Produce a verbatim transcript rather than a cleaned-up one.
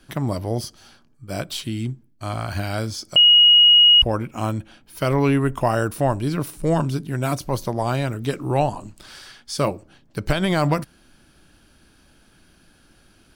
income levels that she uh, has uh, reported on federally required forms. These are forms that you're not supposed to lie on or get wrong. So depending on what